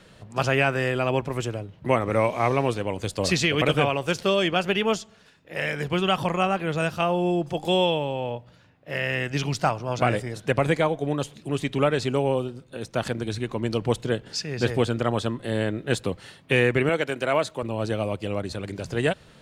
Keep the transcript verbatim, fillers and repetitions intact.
Más allá de la labor profesional. Bueno, pero hablamos de baloncesto ahora. Sí, sí, hoy toca baloncesto y más venimos eh, después de una jornada que nos ha dejado un poco eh, disgustados, vamos vale. a decir. ¿Te parece que hago como unos, unos titulares y luego esta gente que sigue comiendo el postre, sí, después sí. entramos en, en esto? Eh, primero, que te enterabas cuando has llegado aquí al Baris, a la Quinta Estrella.